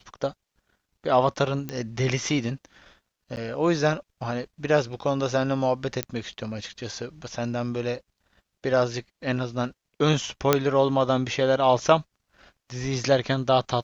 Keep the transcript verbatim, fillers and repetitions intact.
Facebook'ta bir Avatar'ın e, delisiydin. E, o yüzden hani biraz bu konuda seninle muhabbet etmek istiyorum açıkçası. Senden böyle birazcık en azından ön spoiler olmadan bir şeyler alsam dizi izlerken daha tatlı